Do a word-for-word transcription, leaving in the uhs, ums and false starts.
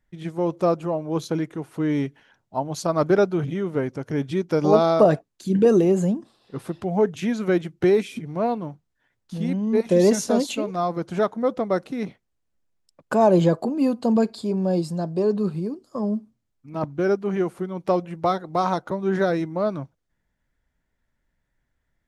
de voltar de um almoço ali que eu fui almoçar na beira do rio, velho. Tu acredita? Lá Opa, que beleza, hein? eu fui pra um rodízio, velho, de peixe. Mano, que Hum, peixe interessante, hein? sensacional, velho. Tu já comeu tambaqui? Cara, já comi o tambaqui, mas na beira do rio, não. Na beira do rio. Eu fui num tal de ba- barracão do Jair, mano.